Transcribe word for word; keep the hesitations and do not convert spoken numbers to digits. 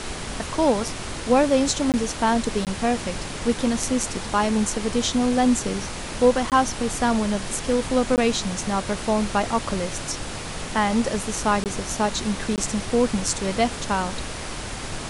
Of course, where the instrument is found to be imperfect, we can assist it by means of additional lenses, or perhaps by some one of the skillful operations now performed by oculists, and as the sight is of such increased importance to a deaf child,